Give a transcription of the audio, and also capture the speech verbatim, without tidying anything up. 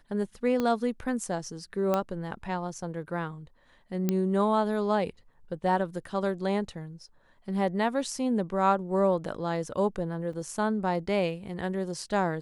and the three lovely princesses grew up in that palace underground, and knew no other light but that of the colored lanterns, and had never seen the broad world that lies open under the sun by day and under the stars